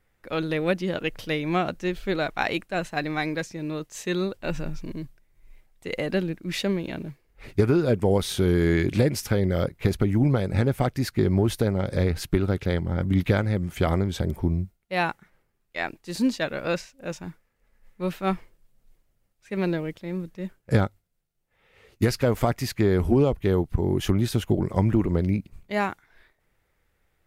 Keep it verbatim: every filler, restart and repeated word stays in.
og laver de her reklamer, og det føler jeg bare ikke, der er særlig mange, der siger noget til. Altså sådan, det er da lidt uschammerende. Jeg ved, at vores øh, landstræner Kasper Hjulmand, han er faktisk øh, modstander af spilreklamer. Han ville gerne have dem fjernet, hvis han kunne. Ja, ja, det synes jeg da også. Altså, hvorfor skal man lave reklame på det? Ja. Jeg skrev faktisk øh, hovedopgave på journalisterskolen om ludomani. Ja.